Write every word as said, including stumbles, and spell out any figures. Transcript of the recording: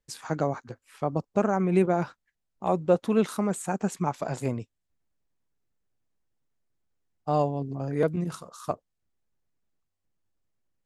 في حاجة واحدة، فبضطر أعمل إيه بقى؟ أقعد بقى طول الخمس ساعات أسمع في أغاني. آه والله يا ابني خ... خ...